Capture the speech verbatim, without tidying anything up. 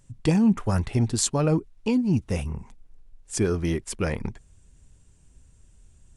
don't want him to swallow anything," Sylvie explained.